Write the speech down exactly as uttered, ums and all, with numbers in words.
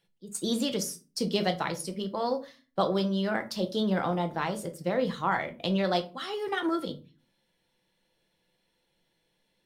it's easy to s- to give advice to people, but when you're taking your own advice, it's very hard. And you're like, why are you not moving?